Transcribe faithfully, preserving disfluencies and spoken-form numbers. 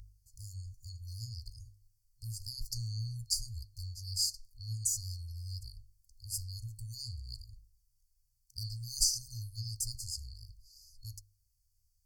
in reality, there's often more to it than just one side or the other. There's a lot of gray matter. And the last video really touches on that. It